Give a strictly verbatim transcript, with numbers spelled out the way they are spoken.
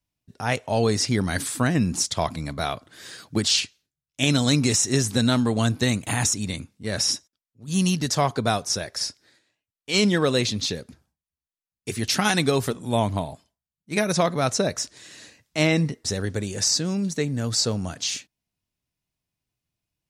I always hear my friends talking about, which analingus is the number one thing, ass eating. Yes, we need to talk about sex in your relationship. If you're trying to go for the long haul, you got to talk about sex. And everybody assumes they know so much.